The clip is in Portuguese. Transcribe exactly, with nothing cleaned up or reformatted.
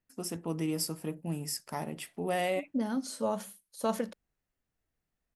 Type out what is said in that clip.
Você poderia sofrer com isso, cara. Tipo, é. Não, sofre, sofre